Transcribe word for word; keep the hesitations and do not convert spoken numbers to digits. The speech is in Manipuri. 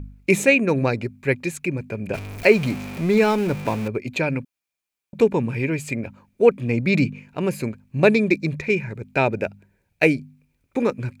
ꯏꯁꯩ-ꯅꯣꯡꯃꯥꯏꯒꯤ ꯄ꯭ꯔꯦꯛꯇꯤꯁꯀꯤ ꯃꯇꯝꯗ ꯑꯩꯒꯤ ꯃꯤꯌꯥꯝꯅ ꯄꯥꯝꯅꯕ ꯏꯆꯥꯅꯨꯄꯥ ꯑꯇꯣꯞꯄ ꯃꯍꯩꯔꯣꯏꯁꯤꯡꯅ ꯑꯣꯠ-ꯅꯩꯕꯤꯔꯤ ꯑꯃꯁꯨꯡ ꯃꯅꯤꯡꯗ ꯏꯟꯊꯩ ꯍꯥꯏꯕ ꯇꯥꯕꯗ ꯑꯩ ꯄꯨꯡꯉꯛ-ꯉꯛꯈꯤ꯫